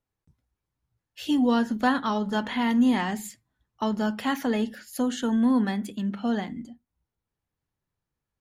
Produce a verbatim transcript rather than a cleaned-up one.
He was one of the pioneers of the Catholic social movement in Poland.